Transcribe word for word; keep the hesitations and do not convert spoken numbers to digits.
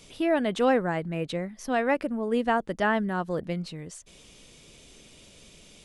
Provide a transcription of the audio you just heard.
Here on a joyride, Major, so I reckon we'll leave out the dime novel adventures.